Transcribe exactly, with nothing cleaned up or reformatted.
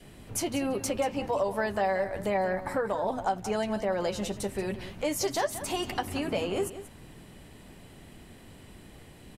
to do to get people over their their hurdle of dealing with their relationship to food is to just take a few days